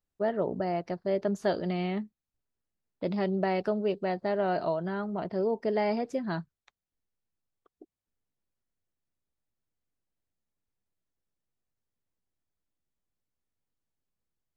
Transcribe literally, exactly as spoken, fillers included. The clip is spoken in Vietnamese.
Quá rượu bà cà phê tâm sự nè. Tình hình bà, công việc bà sao rồi, ổn không? Mọi thứ ok la hết chứ hả?